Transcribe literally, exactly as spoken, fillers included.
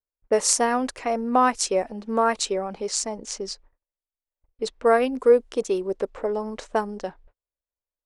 The sound came mightier and mightier on his senses. His brain grew giddy with the prolonged thunder.